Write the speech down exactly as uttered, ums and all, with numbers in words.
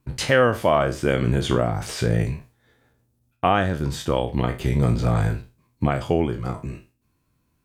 terrifies them in his wrath, saying, I have installed my king on Zion, my holy mountain.